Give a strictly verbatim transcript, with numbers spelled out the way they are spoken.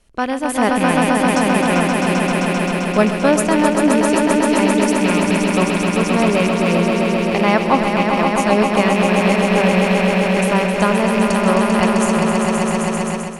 But as I said, when first I heard the music that came just now, I thought it was my late day, and I have often thought so again when I have heard it, as I have done at intervals ever since.